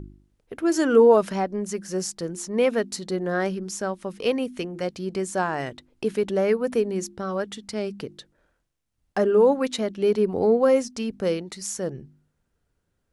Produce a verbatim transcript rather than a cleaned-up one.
It was a law of Haddon's existence never to deny himself of anything that he desired, if it lay within his power to take it. A law which had led him always deeper into sin.